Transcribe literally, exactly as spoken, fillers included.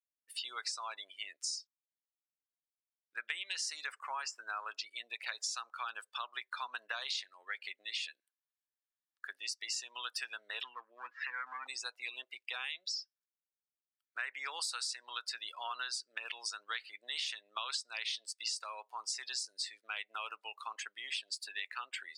a few exciting hints. The bema seat of Christ analogy indicates some kind of public commendation or recognition. Could this be similar to the medal award ceremonies at the Olympic Games? Maybe also similar to the honours, medals and recognition most nations bestow upon citizens who've made notable contributions to their countries.